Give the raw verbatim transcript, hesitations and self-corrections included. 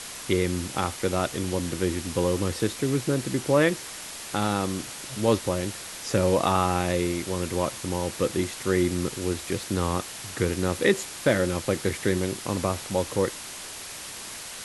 game after that in one division below my sister was meant to be playing. Um, was playing. So I wanted to watch them all, but the stream was just not good enough. It's fair enough, like they're streaming on a basketball court.